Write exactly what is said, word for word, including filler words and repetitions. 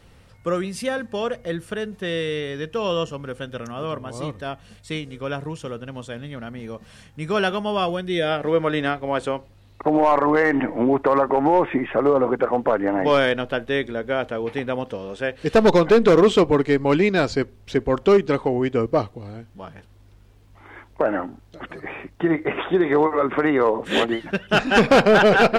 Provincial por el Frente de Todos, hombre, Frente Renovador, masista. Sí, Nicolás Russo, lo tenemos en línea, un amigo. Nicolás, ¿cómo va? Buen día. Rubén Molina, ¿cómo va eso? ¿Cómo va, Rubén? Un gusto hablar con vos y saludos a los que te acompañan ahí. Bueno, está el Tecla acá, está Agustín, estamos todos, ¿eh? Estamos contentos, Russo, porque Molina se, se portó y trajo huevito de Pascua, ¿eh? Bueno. Bueno, quiere, quiere que vuelva al frío, Molina.